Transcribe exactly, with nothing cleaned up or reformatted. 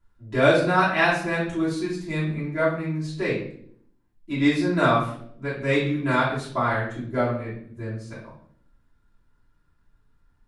does not ask them to assist him in governing the state, it is enough that they do not aspire to govern it themselves.